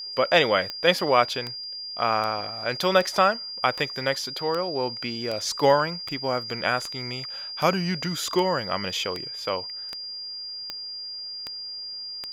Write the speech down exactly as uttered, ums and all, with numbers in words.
But anyway, thanks for watching. Uh, until next time, I think the next tutorial will be uh, scoring. People have been asking me, how do you do scoring? I'm going to show you. So